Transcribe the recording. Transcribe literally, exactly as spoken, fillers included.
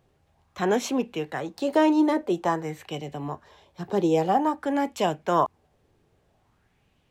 楽しみっていうか生きがいになっていたんですけれども、やっぱりやらなくなっちゃうと